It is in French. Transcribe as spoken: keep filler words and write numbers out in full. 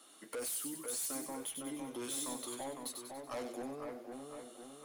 Passou cinquante mille deux cent trente Agon